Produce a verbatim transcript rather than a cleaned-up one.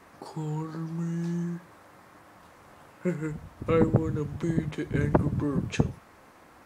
Call me. I wanna be the Angry Bird.